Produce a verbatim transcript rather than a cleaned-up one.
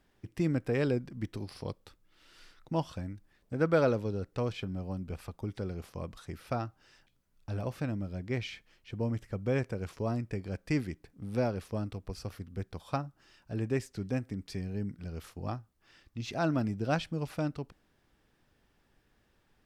התאים את הילד בתרופות. כמו כן, נדבר על עבודתו של מירון בפקולטה לרפואה בחיפה, על האופן המרגש שבו מתקבלת הרפואה האינטגרטיבית והרפואה האנתרופוסופית בתוכה, על ידי סטודנטים צעירים לרפואה. נשאל מה נדרש מרופא אנתרופוסופי.